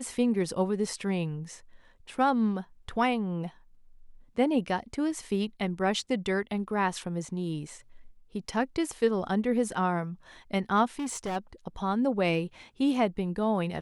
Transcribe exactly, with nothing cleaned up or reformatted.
his fingers over the strings. Trum, twang. Then he got to his feet and brushed the dirt and grass from his knees. He tucked his fiddle under his arm, and off he stepped upon the way he had been going at